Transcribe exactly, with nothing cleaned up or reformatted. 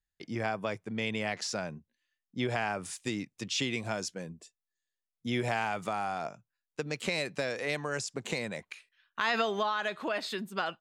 You have like the maniac son. You have the the cheating husband. You have uh, the mechanic, the amorous mechanic. I have a lot of questions about